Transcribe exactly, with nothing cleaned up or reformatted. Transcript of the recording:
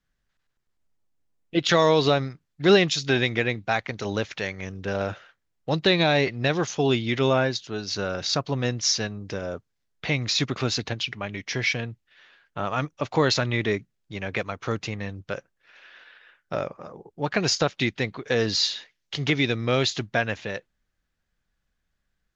Hey Charles, I'm really interested in getting back into lifting, and uh, one thing I never fully utilized was uh, supplements and uh, paying super close attention to my nutrition. Uh, I'm, of course, I knew to, you know, get my protein in, but uh, what kind of stuff do you think is can give you the most benefit?